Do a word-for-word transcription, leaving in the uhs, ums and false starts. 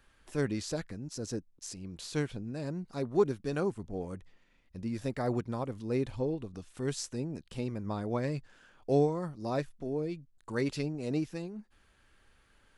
Thirty seconds, as it seemed certain then, I would have been overboard, and do you think I would not have laid hold of the first thing that came in my way? Or, life-buoy, grating, anything?